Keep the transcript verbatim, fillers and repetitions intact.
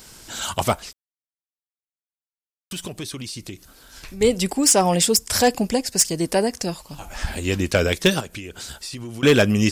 Enfin, tout ce qu'on peut solliciter. Mais du coup, ça rend les choses très complexes parce qu'il y a des tas d'acteurs, quoi. Il y a des tas d'acteurs, et puis, si vous voulez, l'administration